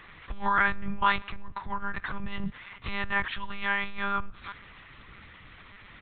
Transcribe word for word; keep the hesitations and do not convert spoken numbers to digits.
for a new mic and recorder to come in, and actually I um